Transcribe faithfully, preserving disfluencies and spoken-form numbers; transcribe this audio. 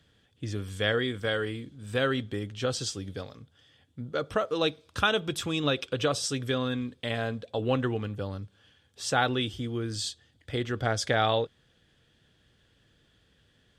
He's a very, very, very big Justice League villain. Like, kind of between, like, a Justice League villain and a Wonder Woman villain. Sadly, he was Pedro Pascal.